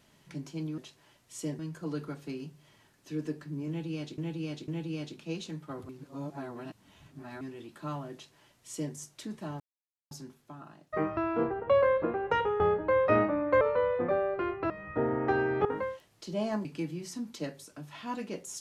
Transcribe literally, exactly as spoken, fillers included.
Continued Cinnamon Calligraphy through the Community, edu community, edu community Education Program of Myron Community College since two thousand five. Today I'm going to give you some tips of how to get started